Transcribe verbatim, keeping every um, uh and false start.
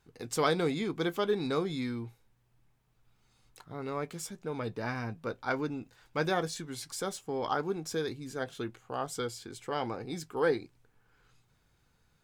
And so I know you, but if I didn't know you, I don't know, I guess I'd know my dad, but I wouldn't, my dad is super successful. I wouldn't say that he's actually processed his trauma. He's great.